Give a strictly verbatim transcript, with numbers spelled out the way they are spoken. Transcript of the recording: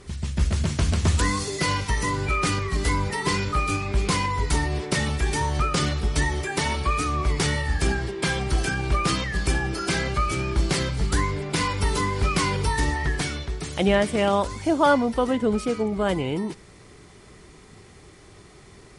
안녕하세요. 회화와 문법을 동시에 공부하는